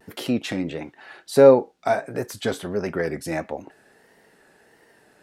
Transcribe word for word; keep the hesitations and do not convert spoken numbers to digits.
key changing. So uh, it's just a really great example.